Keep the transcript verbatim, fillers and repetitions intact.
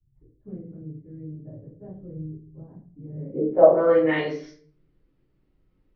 twenty twenty-three, but especially last year, it felt really nice